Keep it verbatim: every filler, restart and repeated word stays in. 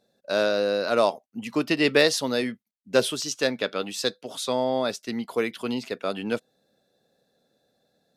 Euh, alors, du côté des baisses, on a eu Dassault Systèmes qui a perdu sept pour cent, S T Microelectronics qui a perdu neuf pour cent.